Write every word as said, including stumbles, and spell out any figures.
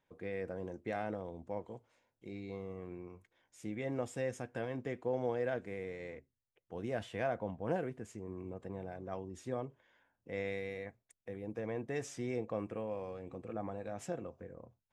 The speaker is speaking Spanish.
toqué también el piano un poco. Y mm, si bien no sé exactamente cómo era que podía llegar a componer, ¿viste? Si no tenía la, la audición, eh, evidentemente sí encontró, encontró la manera de hacerlo, pero